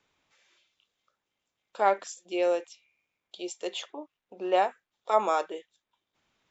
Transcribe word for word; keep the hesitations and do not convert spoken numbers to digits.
как сделать кисточку для помады